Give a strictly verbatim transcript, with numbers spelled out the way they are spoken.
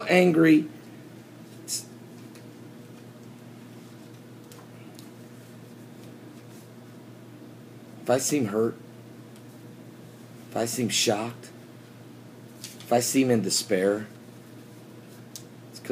angry. If I seem hurt, if I seem shocked, if I seem in despair,